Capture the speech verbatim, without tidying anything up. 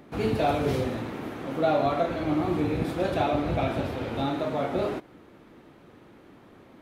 ఇది చాలా విలువైనది. ఇప్పుడు ఆ వాటర్ని మనం బిల్డింగ్స్లో చాలామంది కలెక్ట్ చేస్తారు. దాంతోపాటు